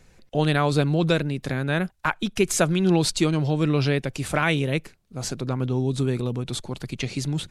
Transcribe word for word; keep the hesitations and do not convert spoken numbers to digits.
On je naozaj moderný tréner a i keď sa v minulosti o ňom hovorilo, že je taký frajírek, zase to dáme do úvodzoviek, lebo je to skôr taký čechizmus,